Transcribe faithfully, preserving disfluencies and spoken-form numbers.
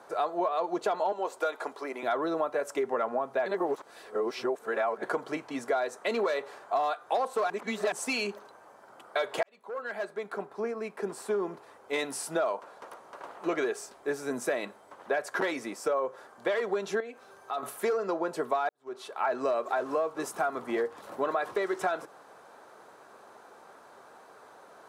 Uh, which I'm almost done completing. I really want that skateboard. I want that. Show for it out to complete these guys. Anyway, uh, also, I think you can see uh, Caddy Corner has been completely consumed in snow. Look at this. This is insane. That's crazy. So, very wintry. I'm feeling the winter vibes, which I love. I love this time of year. One of my favorite times.